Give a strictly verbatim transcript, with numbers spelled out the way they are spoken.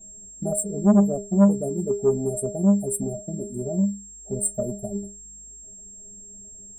مسئولین واکمن به دلیل گل نزدن از مردم ایران عذرخواهی کردند.